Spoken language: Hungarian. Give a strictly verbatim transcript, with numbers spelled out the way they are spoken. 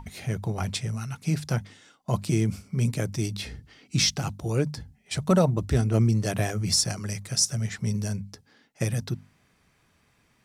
Kovács Évának hívták, aki minket így istápolt, és akkor abban a pillanatban mindenre visszaemlékeztem, és mindent helyre tudtam